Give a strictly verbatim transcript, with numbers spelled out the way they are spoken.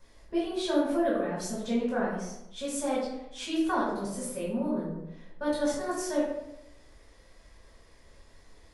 being shown photographs of Jenny Bryce. She said she thought it was the same woman, but was not certain.